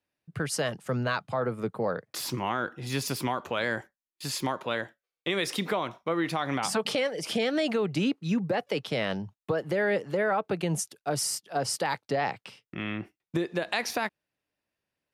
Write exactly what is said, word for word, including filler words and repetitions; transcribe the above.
percent from that part of the court. Smart. He's just a smart player. Just a smart player. Anyways, keep going. What were you talking about? So can can they go deep? You bet they can, but they're they're up against a, a stacked deck. Mm. The the X factor